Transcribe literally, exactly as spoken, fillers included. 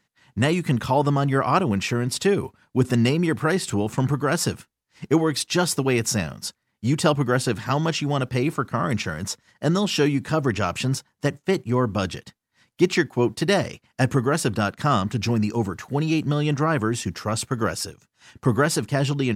Now you can call them on your auto insurance too with the Name Your Price tool from Progressive. It works just the way it sounds. You tell Progressive how much you want to pay for car insurance, and they'll show you coverage options that fit your budget. Get your quote today at Progressive dot com to join the over twenty-eight million drivers who trust Progressive. Progressive Casualty